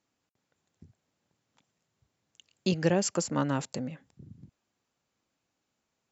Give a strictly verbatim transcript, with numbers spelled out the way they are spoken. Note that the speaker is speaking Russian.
игра с космонавтами